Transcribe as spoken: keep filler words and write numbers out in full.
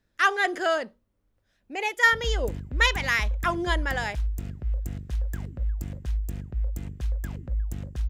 เอาเงินคืนเมเนเจอร์ไม่อยู่ไม่เป็นไรเอาเงินมาเลย